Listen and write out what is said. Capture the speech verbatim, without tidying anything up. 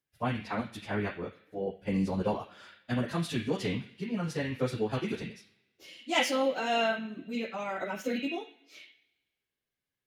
finding talent to carry out work for pennies on the dollar. And when it comes to your team, give me an understanding, first of all, how big your team is. Yeah, so um, we are around thirty people.